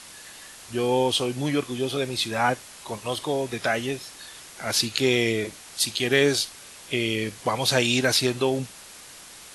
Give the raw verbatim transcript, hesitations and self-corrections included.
Yo soy muy orgulloso de mi ciudad, conozco detalles, así que si quieres, eh, vamos a ir haciendo un